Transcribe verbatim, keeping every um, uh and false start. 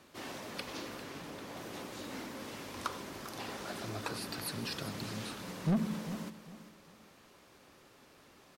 Einfach mal Präsentation starten. Hm?